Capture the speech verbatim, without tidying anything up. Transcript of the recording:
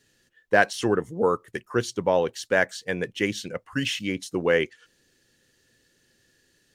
that sort of work that Cristobal expects and that Jason appreciates the way